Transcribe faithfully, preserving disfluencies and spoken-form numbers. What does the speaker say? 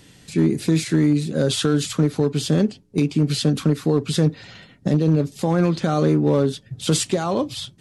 fisheries uh, surged twenty-four percent, eighteen percent, twenty-four percent. And then the final tally was, so scallops,